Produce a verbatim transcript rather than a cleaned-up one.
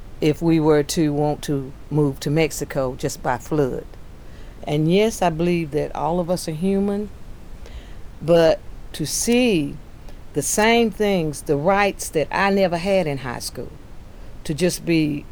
if we were to want to move to Mexico just by flood. And yes, I believe that all of us are human, but to see the same things, the rights that I never had in high school, to just be